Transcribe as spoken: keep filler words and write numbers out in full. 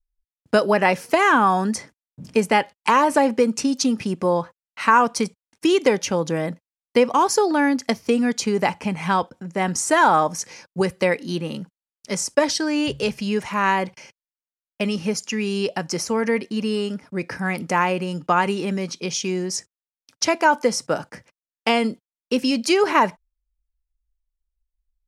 But what I found is that as I've been teaching people how to feed their children, they've also learned a thing or two that can help themselves with their eating, especially if you've had any history of disordered eating, recurrent dieting, body image issues. Check out this book. And if you do have